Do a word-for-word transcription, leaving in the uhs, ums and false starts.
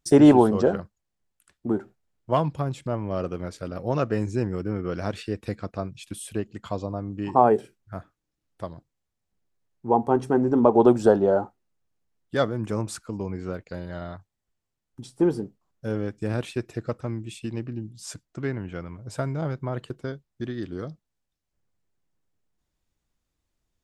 Bir Seri şey boyunca. soracağım. Buyur. One Punch Man vardı mesela. Ona benzemiyor değil mi böyle? Her şeye tek atan, işte sürekli kazanan bir... Hayır. Heh, tamam. One Punch Man dedim bak, o da güzel ya. Ya benim canım sıkıldı onu izlerken ya. Ciddi misin? Evet ya, her şeye tek atan bir şey, ne bileyim, sıktı benim canımı. E sen devam et, markete biri geliyor.